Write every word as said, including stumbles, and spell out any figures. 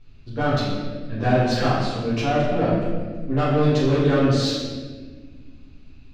His bounty, and that of his cost, are what a child put up. We're not willing to lay down his